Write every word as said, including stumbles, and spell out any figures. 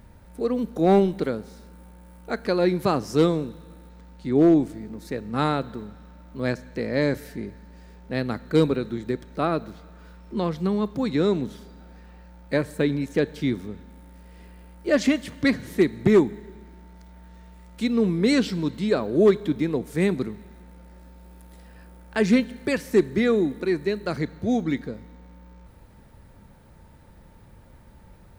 foram contra aquela invasão que houve no Senado, no S T F, né, na Câmara dos Deputados. Nós não apoiamos essa iniciativa. E a gente percebeu que no mesmo dia oito de novembro, a gente percebeu o presidente da República